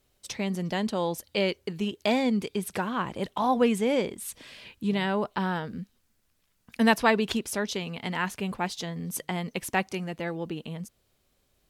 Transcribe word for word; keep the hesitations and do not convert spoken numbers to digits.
transcendentals, it, the end is God. It always is, you know, um, and that's why we keep searching and asking questions and expecting that there will be answers.